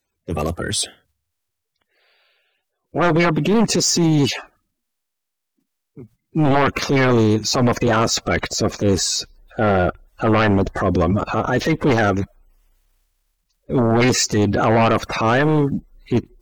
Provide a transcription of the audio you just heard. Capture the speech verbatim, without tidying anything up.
developers? Well, we are beginning to see more clearly some of the aspects of this uh, alignment problem. I think we have wasted a lot of time. It